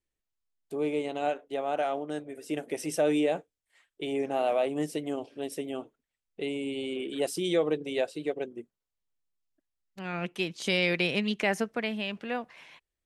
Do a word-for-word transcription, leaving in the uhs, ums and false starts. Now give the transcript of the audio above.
Tuve que llamar, llamar a uno de mis vecinos que sí sabía y nada, ahí me enseñó, me enseñó. Y, y así yo aprendí, así yo aprendí. Ah, qué chévere. En mi caso, por ejemplo.